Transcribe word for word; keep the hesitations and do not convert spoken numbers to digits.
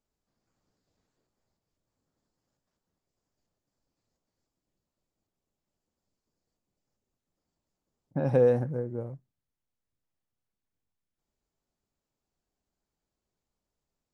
É, legal.